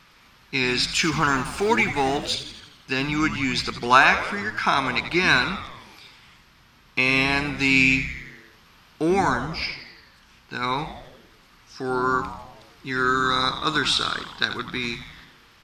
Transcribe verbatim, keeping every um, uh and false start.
is two hundred forty volts. Then you would use the black for your common again, and the orange, though, for your uh, other side. That would be